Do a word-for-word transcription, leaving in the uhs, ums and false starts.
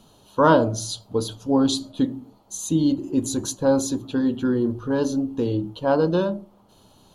France was forced to cede its extensive territory in present-day Canada.